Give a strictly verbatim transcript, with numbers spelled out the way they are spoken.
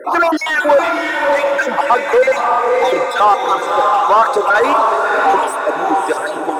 भाग गए और जाकर बात चलाई और